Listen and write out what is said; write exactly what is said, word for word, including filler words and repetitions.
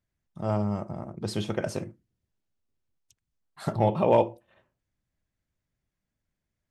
آه آه، بس مش فاكر اسامي. هو هو